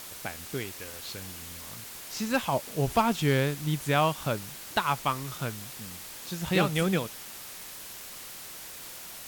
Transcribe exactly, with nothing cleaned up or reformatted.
反对的声音吗？其实好，我发觉你只要很大方，很、嗯、就是很有扭扭。